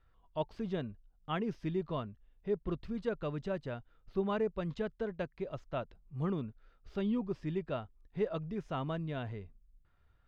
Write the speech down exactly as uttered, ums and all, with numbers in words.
Oxygen आणि silicon हे पृथ्वीच्या कवचाच्या सुमारे पंचाहत्तर टक्के असतात म्हणून संयुग सिलिका हे अगदी सामान्य आहे.